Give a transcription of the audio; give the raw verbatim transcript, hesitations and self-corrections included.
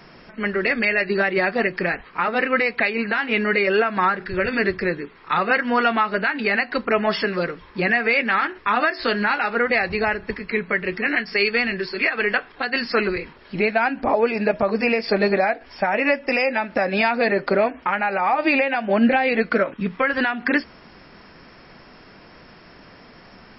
மேலதிகாரியாக இருக்கிறார். அவர்களுடைய கையில் தான் என்னுடைய எல்லா மார்க்குகளும் இருக்கிறது. அவர் மூலமாக தான் எனக்கு ப்ரமோஷன் வரும். எனவே நான் அவர் சொன்னால் அவருடைய அதிகாரத்துக்கு கீழ்ப்பட்டிருக்கிறேன், நான் செய்வேன் என்று சொல்லி அவரிடம் பதில் சொல்லுவேன். இதேதான் பவுல் இந்த பகுதியிலே சொல்லுகிறார். சரீரத்திலே நாம் தனியாக இருக்கிறோம், ஆனால் ஆவியிலே நாம் ஒன்றாய் இருக்கிறோம். இப்பொழுது நாம் கிறிஸ்து